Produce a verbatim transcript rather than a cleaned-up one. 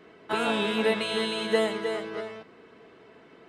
पीर नीद